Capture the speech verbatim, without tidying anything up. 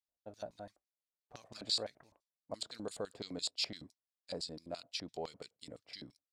of that name, apart from the direct one. I'm just going to refer to him as Chew, as in not Chew Boy, but, you know, Chew.